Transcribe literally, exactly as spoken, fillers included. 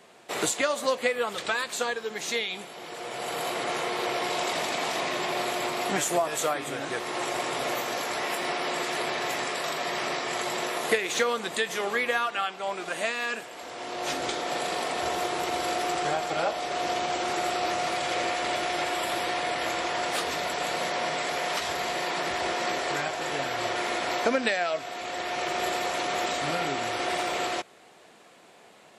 The scale is located on the back side of the machine. Let me swap sides with you. Okay, showing the digital readout. Now I'm going to the head. Wrap it up. Wrap it down. Coming down. Smooth.